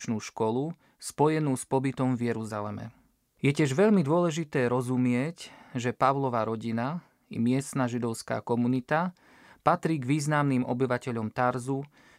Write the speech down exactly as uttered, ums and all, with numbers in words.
školu spojenú s pobytom v Jeruzaleme. Je tiež veľmi dôležité rozumieť, že Pavlova rodina i miestna židovská komunita patrí k významným obyvateľom Tarzu,